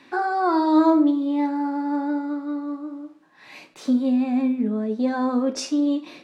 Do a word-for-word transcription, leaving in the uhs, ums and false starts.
奥妙。天若有情